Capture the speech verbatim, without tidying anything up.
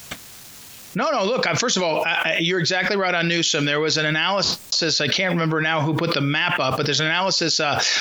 No, no, look, first of all, I, you're exactly right on Newsom. There was an analysis, I can't remember now who put the map up, but there's an analysis uh,